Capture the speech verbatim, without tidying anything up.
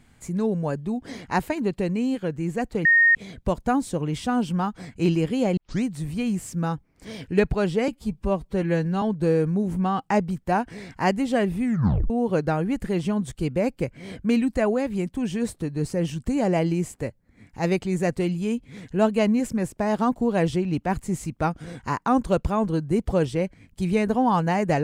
au mois d'août afin de tenir des ateliers portant sur les changements et les réalités du vieillissement. Le projet, qui porte le nom de Mouvement Habitat, a déjà vu le jour dans huit régions du Québec, mais l'Outaouais vient tout juste de s'ajouter à la liste. Avec les ateliers, l'organisme espère encourager les participants à entreprendre des projets qui viendront en aide à